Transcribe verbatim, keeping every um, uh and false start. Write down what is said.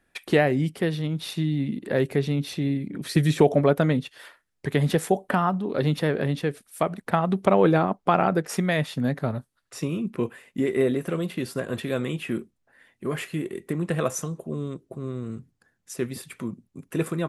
Que é aí que a gente, é aí que a gente se viciou completamente. Porque a gente é focado, a gente é, a gente é fabricado pra olhar a parada que se mexe, né, cara? Sim, pô. E é literalmente isso, né? Antigamente, eu acho que tem muita relação com, com serviço, tipo, telefonia